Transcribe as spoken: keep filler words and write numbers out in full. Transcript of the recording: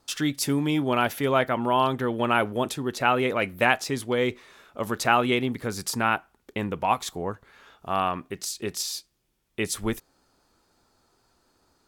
streak to me when I feel like I'm wronged or when I want to retaliate. Like, that's his way of retaliating because it's not in the box score. Um, it's it's it's with